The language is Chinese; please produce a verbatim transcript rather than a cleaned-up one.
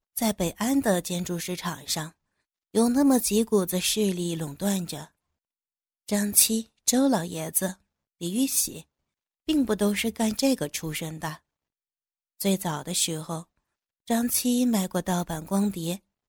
在北安的建筑市场上，有那么几股子势力垄断着。张七、周老爷子、李玉玺并不都是干这个出身的。最早的时候，张七卖过盗版光碟，